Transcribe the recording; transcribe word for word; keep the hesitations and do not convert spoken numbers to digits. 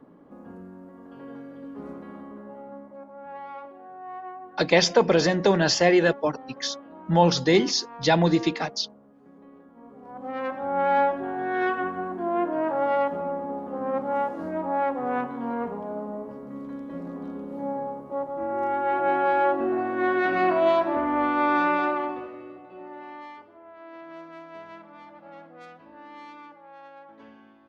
Aquesta presenta una sèrie de pòrtics, molts d'ells ja modificats.